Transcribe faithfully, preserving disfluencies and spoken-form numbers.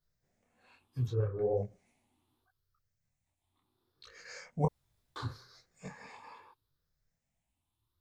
into that role. Well,